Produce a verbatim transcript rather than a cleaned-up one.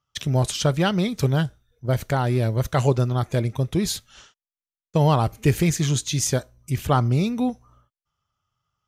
que mostra o chaveamento, né? Vai ficar aí, vai ficar rodando na tela enquanto isso. Então, olha lá, Defensa e Justiça e Flamengo.